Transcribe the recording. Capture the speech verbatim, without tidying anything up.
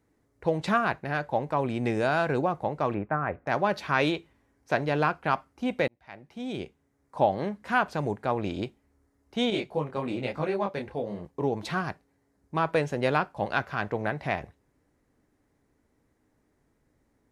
ธงชาตินะฮะของเกาหลีเหนือหรือว่าของเกาหลีใต้แต่ว่าใช้สัญลักษณ์ครับที่เป็นแผนที่ของคาบสมุทรเกาหลีที่คนเกาหลีเนี่ยเขาเรียกว่าเป็นธงรวมชาติมาเป็นสัญลักษณ์ของอาคารตรงนั้นแทน